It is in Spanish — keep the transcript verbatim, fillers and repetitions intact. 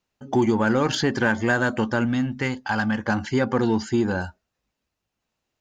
cuyo valor se traslada totalmente a la mercancía producida.